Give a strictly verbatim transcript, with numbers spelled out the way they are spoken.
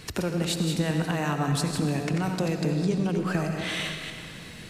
pro dnešní den a já vám řeknu, jak na to. Je to jednoduché.